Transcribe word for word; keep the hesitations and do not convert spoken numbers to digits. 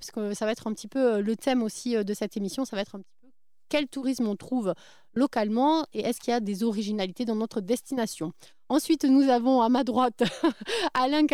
parce que ça va être un petit peu le thème aussi de cette émission, ça va être un petit peu quel tourisme on trouve localement et est-ce qu'il y a des originalités dans notre destination. Ensuite, nous avons à ma droite Alain